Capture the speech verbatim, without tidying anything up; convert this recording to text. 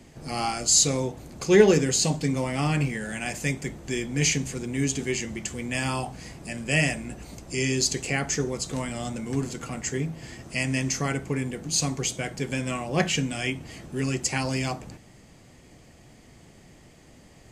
Uh, so clearly there's something going on here, and I think the, the mission for the news division between now and then is to capture what's going on, the mood of the country, and then try to put into some perspective, and then on election night really tally up